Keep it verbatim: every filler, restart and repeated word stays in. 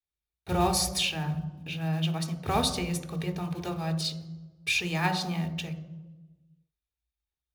prostsze, że, że właśnie prościej jest kobietom budować przyjaźnie czy